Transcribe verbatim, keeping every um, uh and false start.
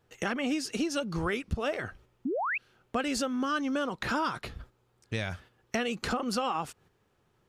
I mean, he's he's a great player, but he's a monumental cock. Yeah. And he comes off